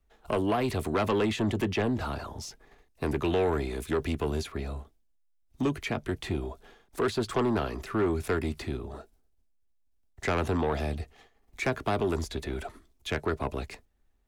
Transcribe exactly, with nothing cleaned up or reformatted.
a light of revelation to the Gentiles, and the glory of your people Israel. Luke chapter two, verses twenty-nine through thirty-two. Jonathan Moorhead, Czech Bible Institute, Czech Republic.